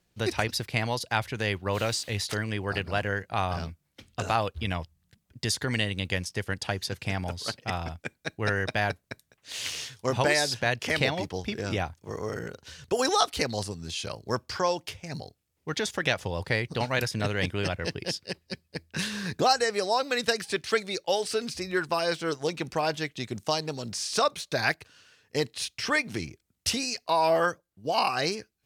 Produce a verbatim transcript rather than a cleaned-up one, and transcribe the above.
the types of camels after they wrote us a sternly worded oh, no. letter um, no. about, you know, discriminating against different types of camels. Right. Uh, we're bad. We're hosts, bad, bad camel, camel people. people? Yeah. yeah. We're, we're, but we love camels on this show. We're pro-camel. We're just forgetful, okay? Don't write us another angry letter, please. Glad to have you along. Many thanks to Trygve Olsen, Senior Advisor at Lincoln Project. You can find him on Substack. It's Trygve, T R Y